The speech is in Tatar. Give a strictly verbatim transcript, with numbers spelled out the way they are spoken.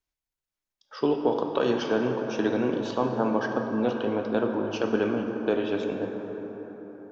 Шул ук вакытта яшьләрнең күпчелегенең ислам һәм башка диннәр кыйммәтләре буенча белеме юк дәрәҗәсендә.